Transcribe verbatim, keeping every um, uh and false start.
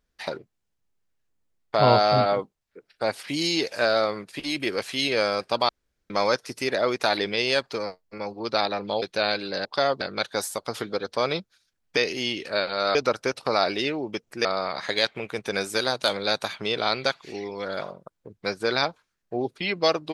حلو. ف اه فهمت. ففي آم، في بيبقى في آه، طبعا مواد كتير قوي تعليمية بتبقى موجودة على الموقع بتاع الموقع المركز الثقافي البريطاني. تلاقي آه، تقدر تدخل عليه وبتلاقي آه، حاجات ممكن تنزلها، تعمل لها تحميل عندك و- وتنزلها. وفي برضو